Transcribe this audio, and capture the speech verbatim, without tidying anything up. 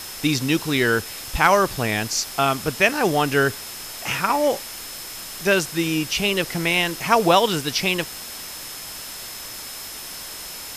these nuclear power plants. Um, but then I wonder, how does the chain of command, how well does the chain of